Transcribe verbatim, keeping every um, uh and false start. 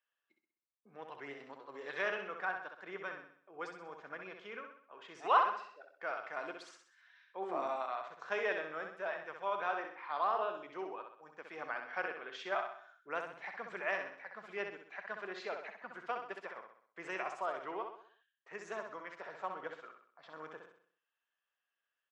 مو طبيعي مو طبيعي، غير انه كان تقريبا وزنه ثمانية كيلو او شيء زي كذا كلبس. فتخيل انه انت انت فوق هذه الحراره اللي جوا وانت فيها مع المحرك والاشياء، ولازم تتحكم في العين، تتحكم في اليد، تتحكم في الاشياء، تتحكم في الفم، تفتحه في زي العصايه جوا تهزها تقوم يفتح الفم ويقفله عشان وانت